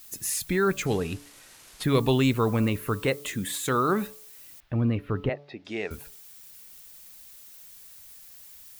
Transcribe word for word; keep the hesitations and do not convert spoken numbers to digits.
spiritually to a believer when they forget to serve and when they forget to give.